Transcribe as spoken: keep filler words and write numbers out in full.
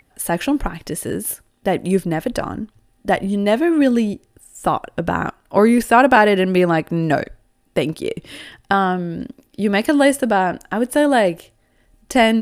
sexual practices that you've never done, that you never really thought about, or you thought about it and be like, no, thank you. Um, you make a list about, I would say like ten